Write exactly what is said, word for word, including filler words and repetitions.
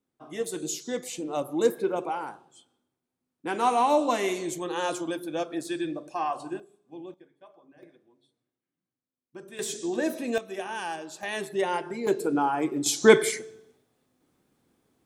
gives a description of lifted up eyes. Now, not always when eyes were lifted up is it in the positive. We'll look at a couple of negative ones. But this lifting of the eyes has the idea tonight in Scripture